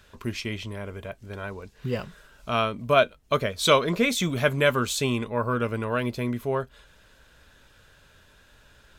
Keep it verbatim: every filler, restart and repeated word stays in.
appreciation out of it than I would. Yeah. Uh, but, okay, so in case you have never seen or heard of an orangutan before,